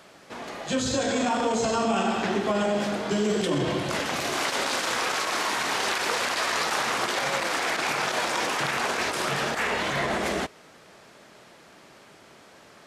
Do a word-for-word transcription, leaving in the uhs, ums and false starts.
Diyos na ginagawa salamat at ipanagdulog nyo.